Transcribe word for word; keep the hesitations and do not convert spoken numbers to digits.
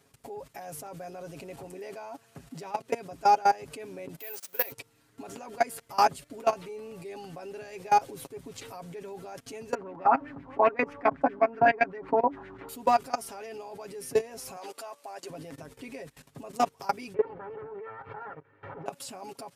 को ऐसा बैनर देखने को मिलेगा जहाँ पे बता रहा है कि मेंटेनेंस ब्रेक, मतलब गाइस आज पूरा दिन गेम बंद रहेगा, उस पर कुछ अपडेट होगा, चेंजेस होगा। और गाइस कब तक बंद रहेगा देखो, सुबह का साढ़े नौ बजे से शाम का पाँच बजे तक, ठीक है। मतलब अभी गेम बंद हो गया, जब शाम का